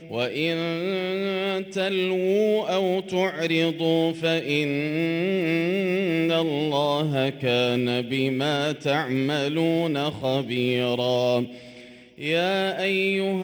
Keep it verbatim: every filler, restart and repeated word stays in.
وإن تلووا أو تعرضوا فإن الله كان بما تعملون خبيرا. يا أيها